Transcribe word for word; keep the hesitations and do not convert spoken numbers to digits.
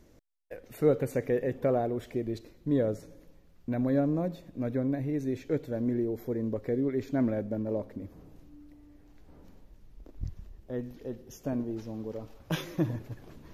Fölteszek egy, egy találós kérdést. Mi az? Nem olyan nagy, nagyon nehéz, és ötven millió forintba kerül, és nem lehet benne lakni. Egy, egy Steinway zongora.